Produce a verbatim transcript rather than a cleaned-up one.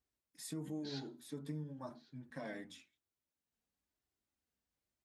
Se eu vou, se eu tenho uma, um card,